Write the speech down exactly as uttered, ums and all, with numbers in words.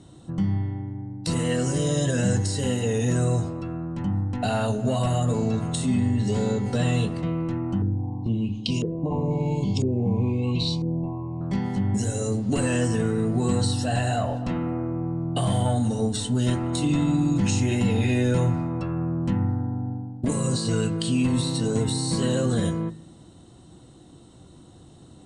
Tell it a tale. I waddled to the bank to get more gas. The weather was foul, almost went to jail. Was accused of selling